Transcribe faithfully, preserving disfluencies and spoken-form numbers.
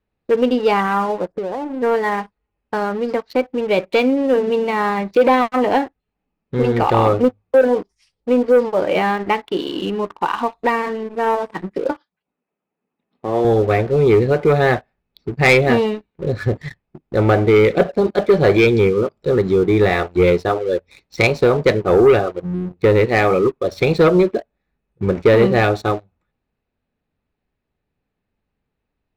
Rồi mình đi dạo các thứ ấy. Rồi là uh, mình đọc sách, mình vẽ tranh, rồi mình uh, chơi đàn nữa. Ừ, mình có mình vừa, mình vừa mới uh, đăng ký một khóa học đàn vào tháng trước. Ồ, bạn có nhiều thích quá ha, hay ha. Ừ. Nhà mình thì ít lắm, ít có thời gian nhiều lắm, tức là vừa đi làm về xong rồi sáng sớm tranh thủ là mình chơi thể thao, là lúc mà sáng sớm nhất đó mình chơi thể ừ. thao xong